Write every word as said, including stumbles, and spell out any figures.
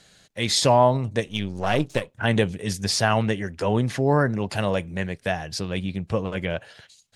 a song that you like that kind of is the sound that you're going for, and it'll kind of like mimic that. So like you can put like a